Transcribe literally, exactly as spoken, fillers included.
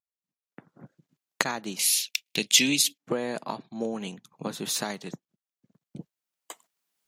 Kaddish, the Jewish prayer of mourning, was recited.